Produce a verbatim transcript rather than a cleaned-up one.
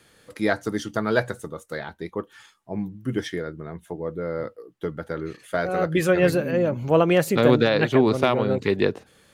kijátszod, és utána leteszed azt a játékot, a büdös életben nem fogod uh, többet elő feltelepíteni. Bizony, ez ja, valamilyen szinten... Jó, de Zsó, számoljunk egyet.